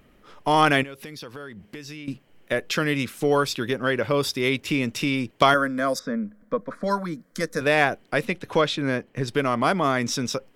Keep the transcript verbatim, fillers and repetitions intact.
on. I know things are very busy at Trinity Forest. You're getting ready to host the A T and T Byron Nelson. But before we get to that, I think the question that has been on my mind since